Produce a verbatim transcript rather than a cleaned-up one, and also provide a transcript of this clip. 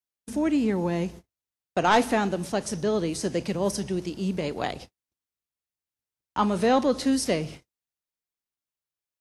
forty-year way, but I found them flexibility so they could also do it the eBay way. I'm available Tuesday.